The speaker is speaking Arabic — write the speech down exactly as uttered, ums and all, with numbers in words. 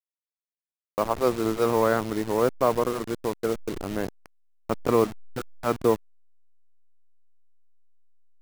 لو حصل زلزال هو يعمل ايه؟ هو يطلع بره البيت هو كده في الأمان، حتى لو البيت هد